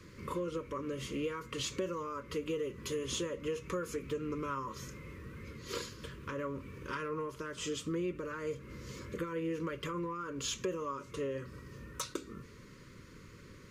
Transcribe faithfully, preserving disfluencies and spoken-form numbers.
close up on this. You have to spit a lot to get it to set just perfect in the mouth. I don't I don't know if that's just me, but I, I gotta use my tongue a lot and spit a lot to